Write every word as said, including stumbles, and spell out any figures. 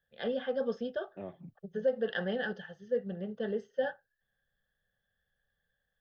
أي حاجة بسيطة آه. تحسسك بالأمان أو تحسسك بإن أنت لسه